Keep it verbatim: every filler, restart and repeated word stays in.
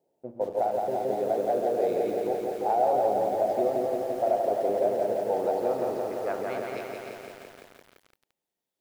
Importante que la médico haga la indicación para proteger a la población, especialmente